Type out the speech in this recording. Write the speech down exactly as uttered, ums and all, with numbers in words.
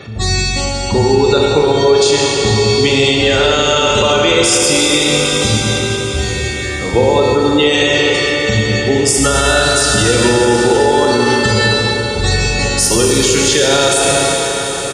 Куда хочет меня повести, вот бы мне узнать его волю. Слышу часто